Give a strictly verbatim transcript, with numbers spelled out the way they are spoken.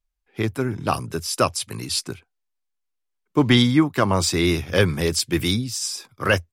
heter landets statsminister. På bio kan man se ömhetsbevis, rätt